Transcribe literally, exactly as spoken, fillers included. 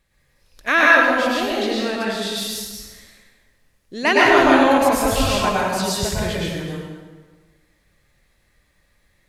Ah, comment je fais? J'ai besoin de juste... Là, normalement, quand ça se passe en vacances, j'espère que je vais bien.